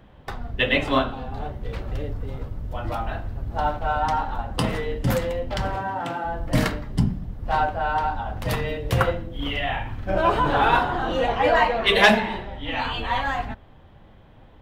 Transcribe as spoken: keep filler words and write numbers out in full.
The next one. One round นะ Ta ta a te te ta te ta ta a te te. Yeah. Yeah, I like it. It has. Yeah. I like.